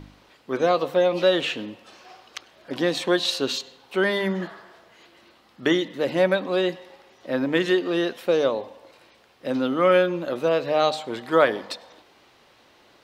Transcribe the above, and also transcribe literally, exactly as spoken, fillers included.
without a foundation, against which the stream beat vehemently, and immediately it fell, and the ruin of that house was great.